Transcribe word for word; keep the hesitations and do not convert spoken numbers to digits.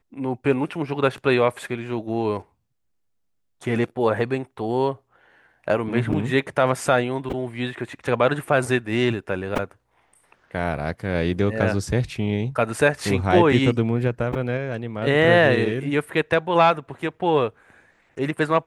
no penúltimo jogo das playoffs que ele jogou, que ele, pô, arrebentou. Era o mesmo Uhum. dia que tava saindo um vídeo que eu tinha que acabaram de fazer dele, tá ligado? Caraca, aí deu É, caso certinho, hein? casou O certinho. Pô, hype, e todo mundo já tava, né, animado pra ver é, e ele. eu fiquei até bolado, porque, pô, ele fez uma